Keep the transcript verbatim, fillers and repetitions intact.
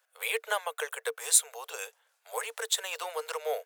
Vietnam மக்கள் கிட்ட பேசும்போது மொழி பிரச்சனை எதுவும் வந்துருமோ?